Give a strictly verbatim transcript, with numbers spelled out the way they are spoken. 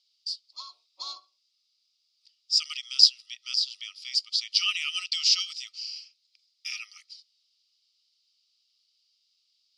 Somebody messaged me, messaged me on Facebook saying, Johnny, I want to do a show with you. And I'm like,